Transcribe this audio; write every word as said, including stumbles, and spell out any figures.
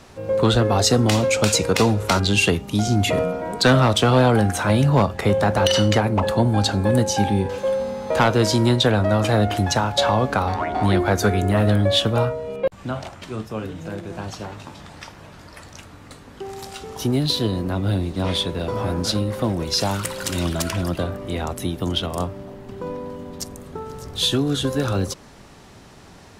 铺上保鲜膜，戳几个洞，防止水滴进去。蒸好之后要冷藏一会儿，可以大大增加你脱模成功的几率。他对今天这两道菜的评价超高，你也快做给你爱的人吃吧。那又做了一道的大虾。今天是男朋友一定要吃的黄金凤尾虾，没有男朋友的也要自己动手哦。食物是最好的。